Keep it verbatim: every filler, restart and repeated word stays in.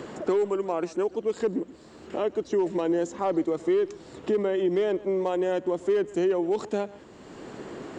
تو هما ما عرفش نوقف الخدمه. هاك تشوف معناها صحابي توفيت كما ايمان معناها توفيت هي واختها